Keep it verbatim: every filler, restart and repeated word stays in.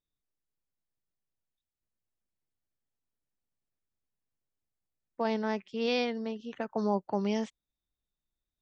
Bueno, aquí en México como comidas